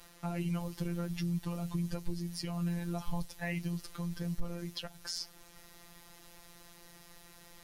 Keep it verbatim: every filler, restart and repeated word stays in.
Ha inoltre raggiunto la quinta posizione nella Hot Adult Contemporary Tracks.